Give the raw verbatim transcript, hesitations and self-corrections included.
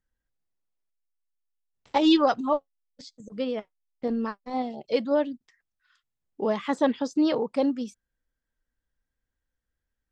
ايوه، ما هو مش زوجية. كان معاه ادوارد وحسن حسني، وكان بي